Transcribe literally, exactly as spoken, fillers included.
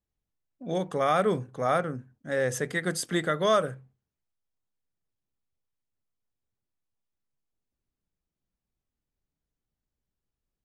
Oh, claro, claro. É, você quer que eu te explique agora?